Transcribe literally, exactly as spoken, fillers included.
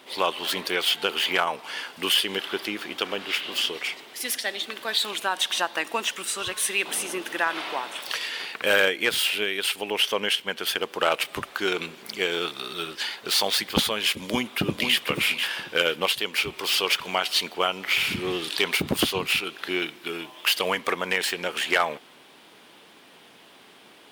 do lado dos interesses da região, do sistema educativo e também dos professores. senhor Secretário, neste momento, quais são os dados que já tem? Quantos professores é que seria preciso integrar no quadro? Uh, esses, esses valores estão neste momento a ser apurados porque uh, são situações muito dispares. Uh, nós temos professores com mais de cinco anos, uh, temos professores que, que estão em permanência na região